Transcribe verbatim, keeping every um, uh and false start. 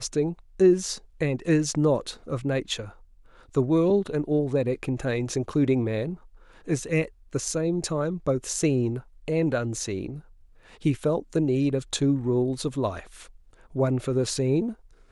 Everlasting is and is not of nature. The world and all that it contains, including man, is at the same time both seen and unseen. He felt the need of two rules of life, one for the seen